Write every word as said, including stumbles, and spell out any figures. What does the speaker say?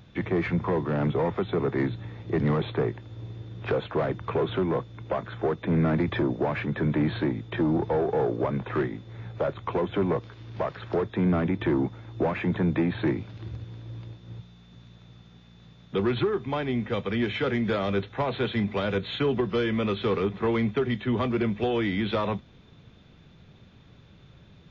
education programs or facilities in your state. Just right, closer look, Box fourteen ninety-two, Washington, D C two oh oh one three. That's Closer Look, Box fourteen ninety-two, Washington, D C The Reserve Mining Company is shutting down its processing plant at Silver Bay, Minnesota, throwing thirty-two hundred employees out of